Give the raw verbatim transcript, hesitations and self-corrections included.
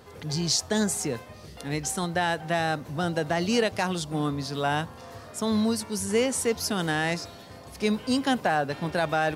de Estância, eles são da, da banda da Lira Carlos Gomes lá. São músicos excepcionais. Fiquei encantada com o trabalho